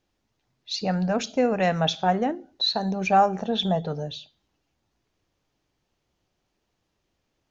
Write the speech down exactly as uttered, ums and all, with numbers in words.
Si ambdós teoremes fallen, s'han d'usar altres mètodes.